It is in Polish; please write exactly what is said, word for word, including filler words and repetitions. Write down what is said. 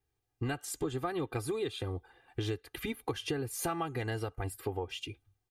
Nadspodziewanie okazuje się, że tkwi w Kościele sama geneza państwowości.